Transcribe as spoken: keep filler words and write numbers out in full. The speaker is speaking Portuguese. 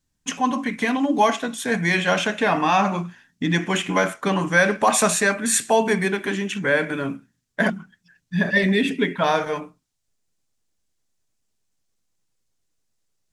quando o pequeno não gosta de cerveja, acha que é amargo e depois que vai ficando velho passa a ser a principal bebida que a gente bebe, né? É, é inexplicável.